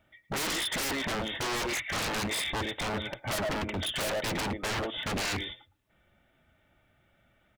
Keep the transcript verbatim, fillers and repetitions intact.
These streets and sewage drainage systems have been constructed in both cities.